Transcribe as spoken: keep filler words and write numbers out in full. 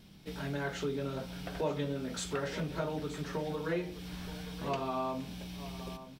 I'm actually going to plug in an expression pedal to control the rate. Um,